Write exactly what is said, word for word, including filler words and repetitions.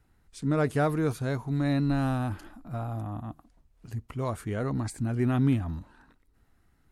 Σήμερα και αύριο θα έχουμε ένα α, διπλό αφιέρωμα στην αδυναμία μου.